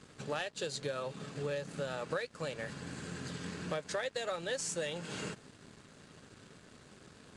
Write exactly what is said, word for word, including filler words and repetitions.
latches go with uh, brake cleaner. I've tried that on this thing,